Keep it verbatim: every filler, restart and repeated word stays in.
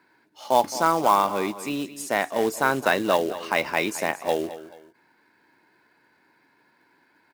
學生話佢知石澳山仔路係喺石澳